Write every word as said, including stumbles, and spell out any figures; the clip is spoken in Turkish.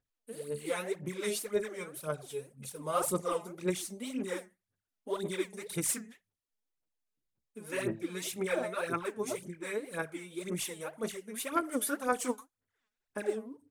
Ee, yani birleştirme demiyorum sadece. İşte mal satın aldın birleştin değil de onun gerektiğinde kesip ve birleşim yerlerini ayarlayıp o şekilde yani bir yeni bir şey yapma şekli bir şey var mı, yoksa daha çok hani